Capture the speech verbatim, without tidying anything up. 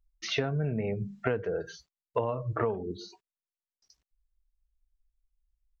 its German name "Brothers" or "Bros".